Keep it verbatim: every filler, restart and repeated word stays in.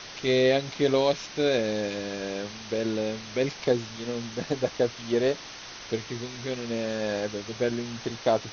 che anche Lost è un bel, un bel casino un bel da capire, perché comunque non è, è bello intricato